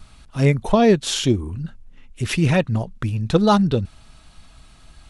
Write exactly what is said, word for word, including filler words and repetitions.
I inquired soon if he had not been to London.